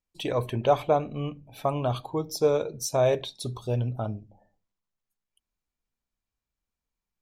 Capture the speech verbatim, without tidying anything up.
die auf dem Dach landen, fangen nach kurzer Zeit zu brennen an.